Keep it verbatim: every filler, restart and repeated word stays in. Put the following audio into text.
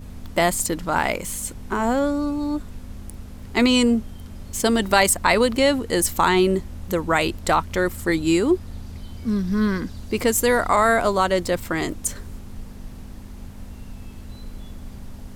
Best advice. Oh, I mean, some advice I would give is find the right doctor for you. Mm-hmm. Because there are a lot of different